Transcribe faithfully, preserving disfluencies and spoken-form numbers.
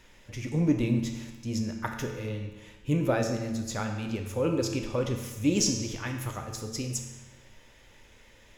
natürlich unbedingt diesen aktuellen Hinweisen in den sozialen Medien folgen. Das geht heute wesentlich einfacher als vor zehn Jahren.